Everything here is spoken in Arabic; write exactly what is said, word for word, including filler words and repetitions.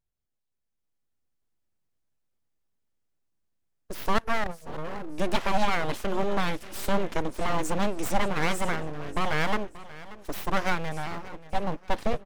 الصراحة دي, دي حقيقة، علشان هما تحسهم كانوا في زمان جزيرة منعزلة عن باقي العالم. فالصراحة يعني أنا ده متفق.